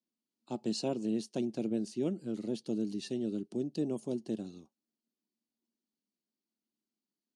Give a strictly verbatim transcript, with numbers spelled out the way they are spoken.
A pesar de esta intervención, el resto del diseño del puente no fue alterado.